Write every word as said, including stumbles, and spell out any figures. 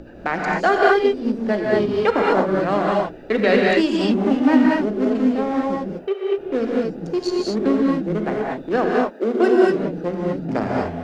맛이 떠들어지니까 이게 필요가 없거든요. 그리고 멸치 냉국만 오 분 정도 칠십오 도 정도로 말하고요. 오 분 정도.